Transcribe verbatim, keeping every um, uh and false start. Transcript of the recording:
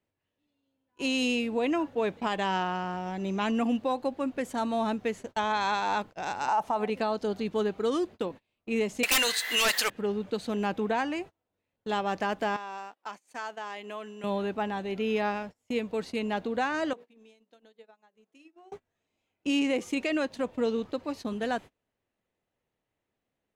Y bueno, pues para animarnos un poco, pues empezamos a, empezar a, a, a fabricar otro tipo de productos y decir que nos, nuestros productos son naturales. La batata asada en horno de panadería cien por ciento natural, los pimientos no llevan aditivos y decir que nuestros productos pues son de la